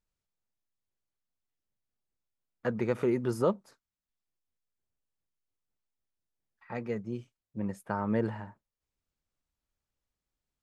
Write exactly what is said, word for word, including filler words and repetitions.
قد كف الايد بالظبط. حاجة دي بنستعملها